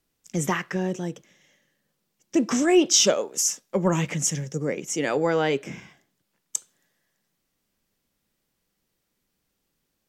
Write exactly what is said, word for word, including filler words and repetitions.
is that good. Like the great shows are what I consider the greats, you know, where like